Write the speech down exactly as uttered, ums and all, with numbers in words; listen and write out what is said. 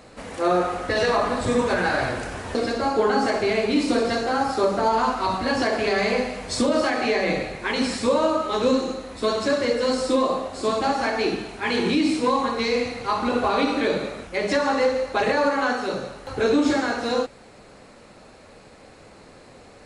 त्याच्या बाबतीत सुरू करणार आहे. स्वच्छता कोणासाठी आहे? ही स्वच्छता स्वतः आपल्यासाठी आहे, स्वसाठी आहे. आणि स्व मधून स्वच्छतेचं स्व स्वतःसाठी, आणि ही स्व म्हणजे आपलं पावित्र्य, याच्यामध्ये पर्यावरणाचं, प्रदूषणाचं